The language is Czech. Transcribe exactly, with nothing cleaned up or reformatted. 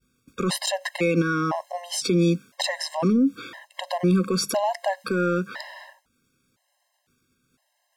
prostředky na umístění třech zvonů do tamního kostela, tak